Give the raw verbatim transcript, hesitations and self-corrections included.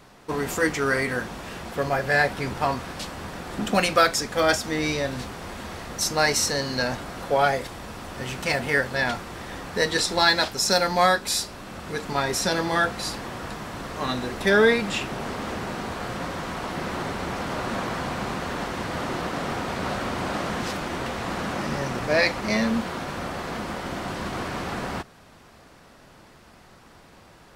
refrigerator for my vacuum pump. twenty bucks it cost me, and it's nice and uh, quiet, as you can't hear it now. Then just line up the center marks with my center marks on the carriage. And the back end.